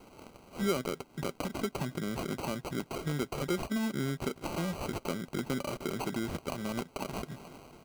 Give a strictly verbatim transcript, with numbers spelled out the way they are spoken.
Yeah, that, that the company is trying to explain that traditional is that solar system is an asset that is dynamic pricing.